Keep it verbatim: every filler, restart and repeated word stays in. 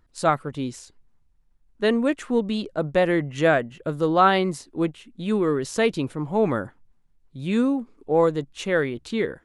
Socrates. Then which will be a better judge of the lines which you were reciting from Homer, you or the charioteer?